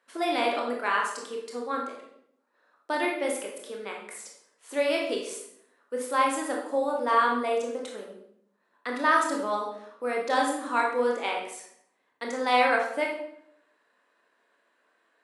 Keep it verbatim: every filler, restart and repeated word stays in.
Play laid on the grass to keep till wanted. Buttered biscuits came next, three apiece, with slices of cold lamb laid in between. And last of all were a dozen hard-boiled eggs, and a layer of thick